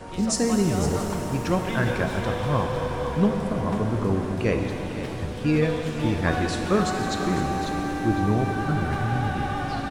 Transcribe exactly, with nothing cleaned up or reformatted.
In sailing north, we dropped anchor at a harbour not far from the Golden Gate, and here he had his first experience with North American Indians.